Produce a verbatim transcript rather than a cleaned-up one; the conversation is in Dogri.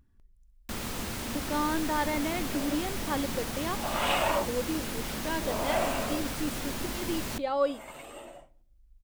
दुकानदारै ने डूरियन फल कट्टेआ ते ओह्दी मुश्का कन्नै मिगी उस्सी सु'ट्टने दी इच्छेआ होई।